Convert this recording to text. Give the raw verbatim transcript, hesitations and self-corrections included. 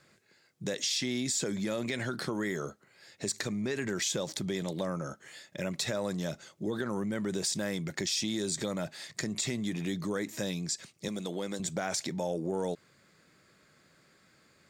that she, so young in her career, has committed herself to being a learner. And I'm telling you, we're going to remember this name because she is going to continue to do great things in the women's basketball world.